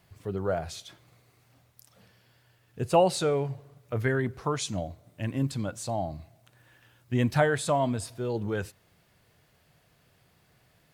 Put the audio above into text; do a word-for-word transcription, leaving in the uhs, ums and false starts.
for the rest. It's also a very personal and intimate psalm. The entire psalm is filled with